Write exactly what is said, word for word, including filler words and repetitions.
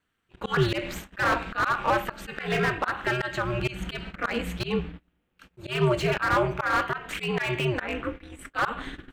Gold lip scrub का। और सबसे पहले मैं बात करना चाहूंगी इसके प्राइस की। ये मुझे अराउंड पड़ा था थ्री नाइन्टी नाइन रुपीज का।